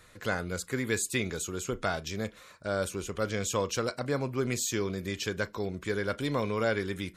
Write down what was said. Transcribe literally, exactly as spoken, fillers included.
Clan, scrive Sting sulle sue pagine, uh, sulle sue pagine social: abbiamo due missioni, dice, da compiere. La prima, onorare le vittime